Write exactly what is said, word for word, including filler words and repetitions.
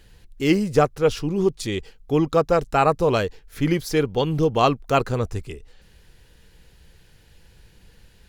এই যাত্রা শুরু হচ্ছে কলকাতার তারাতলায় ফিলিপসের বন্ধ বাল্ব কারখানা থেকে